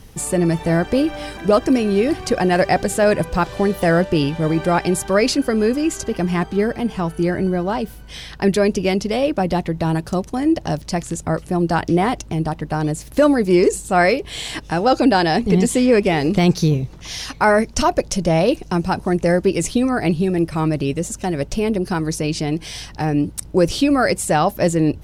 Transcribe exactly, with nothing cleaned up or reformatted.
Cinema Therapy, welcoming you to another episode of Popcorn Therapy, where we draw inspiration from movies to become happier and healthier in real life. I'm joined again today by Doctor Donna Copeland of Texas Art Film dot net and Doctor Donna's Film Reviews. Sorry. Uh, welcome, Donna. Good yeah. to see you again. Thank you. Our topic today on Popcorn Therapy is humor and human comedy. This is kind of a tandem conversation um, with humor itself as an